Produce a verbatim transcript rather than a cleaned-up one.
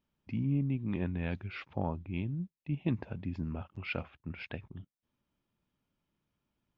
diejenigen energisch vorgehen, die hinter diesen Machenschaften stecken.